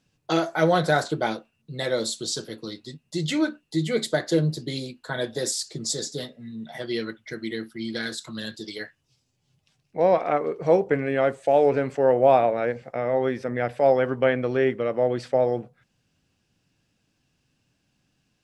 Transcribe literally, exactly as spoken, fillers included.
Uh, I wanted to ask about Neto specifically. Did, did you did you expect him to be kind of this consistent and heavy of a contributor for you guys coming into the year? Well, I hope, and you know, I've followed him for a while. I, I always, I mean, I follow everybody in the league, but I've always followed